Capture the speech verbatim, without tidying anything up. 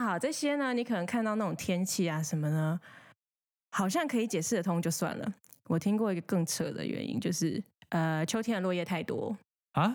好，这些呢你可能看到那种天气啊什么呢，好像可以解释得通就算了。我听过一个更扯的原因，就是呃秋天的落叶太多啊，